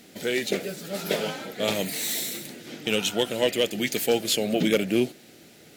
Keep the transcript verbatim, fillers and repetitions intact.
page. And, um, you know, just working hard throughout the week to focus on what we got to do.